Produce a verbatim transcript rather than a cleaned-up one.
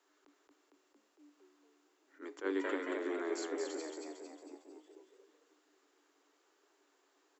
Металлика, медленная смерть.